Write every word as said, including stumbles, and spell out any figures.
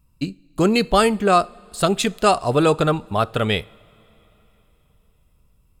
కొన్ని పాయింట్ల సంక్షిప్త అవలోకనం మాత్రమే.